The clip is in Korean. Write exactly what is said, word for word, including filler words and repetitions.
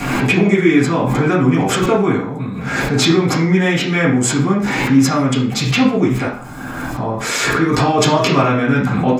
비공개회의에서 별다른 논의가 없었다고 해요. 음. 지금 국민의힘의 모습은 이 상황을 좀 지켜보고 있다. 어, 그리고 더 정확히 말하면은 음. 어,